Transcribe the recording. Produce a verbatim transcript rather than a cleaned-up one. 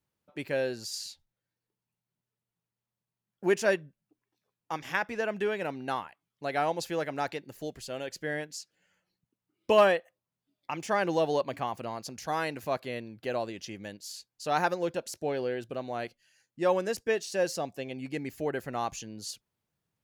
because, which I, I'm happy that I'm doing and I'm not. Like, I almost feel like I'm not getting the full Persona experience, but I'm trying to level up my confidence. I'm trying to fucking get all the achievements. So I haven't looked up spoilers, but I'm like, yo, when this bitch says something and you give me four different options,